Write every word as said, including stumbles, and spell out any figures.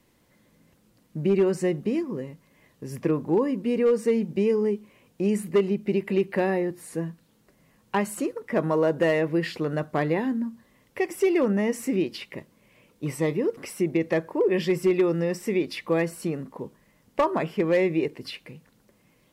Береза белая с другой березой белой издали перекликаются. Осинка молодая вышла на поляну, как зеленая свечка, и зовет к себе такую же зеленую свечку осинку, помахивая веточкой.